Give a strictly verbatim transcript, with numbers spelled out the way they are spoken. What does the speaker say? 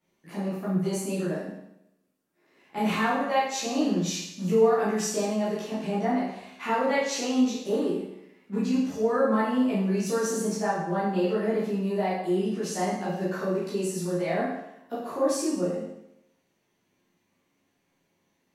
coming from this neighborhood? And how would that change your understanding of the pandemic? How would that change aid? Would you pour money and resources into that one neighborhood if you knew that eighty percent of the COVID cases were there? Of course you would.